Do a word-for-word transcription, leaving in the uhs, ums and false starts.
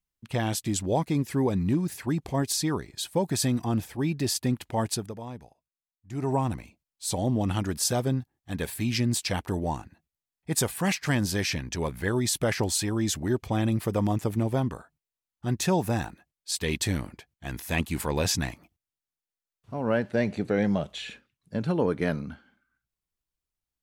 Cast is walking through a new three-part series focusing on three distinct parts of the Bible: Deuteronomy, Psalm one hundred seven, and Ephesians chapter one. It's a fresh transition to a very special series we're planning for the month of November. Until then, stay tuned, and thank you for listening. All right, thank you very much. And hello again.